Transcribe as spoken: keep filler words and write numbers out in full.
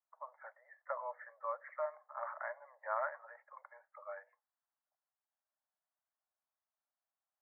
und verließ daraufhin Deutschland nach einem Jahr in Richtung Österreich.